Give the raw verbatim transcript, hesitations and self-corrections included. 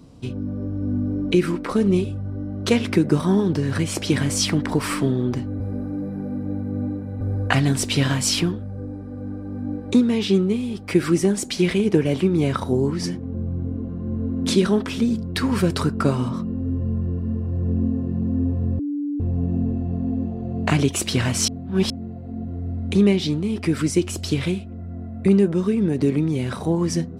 et vous prenez quelques grandes respirations profondes. À l'inspiration, imaginez que vous inspirez de la lumière rose qui remplit tout votre corps. À l'expiration, oui, imaginez que vous expirez une brume de lumière rose